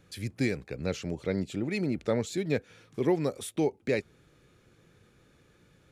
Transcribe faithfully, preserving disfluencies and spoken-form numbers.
Цветенко, нашему хранителю времени, потому что сегодня ровно сто пять